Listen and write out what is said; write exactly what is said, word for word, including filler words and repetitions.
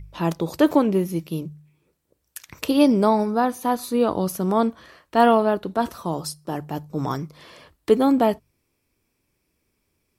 پرداخته کندزگین که یه نامور سر سوی آسمان برآورد و بد خواست بر بدگمان بدان بر